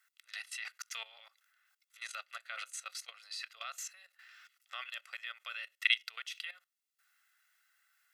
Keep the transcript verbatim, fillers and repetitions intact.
для тех, кто внезапно окажется в сложной ситуации. Вам необходимо подать три точки,